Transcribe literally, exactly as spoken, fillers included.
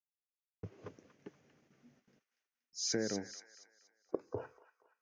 Cero.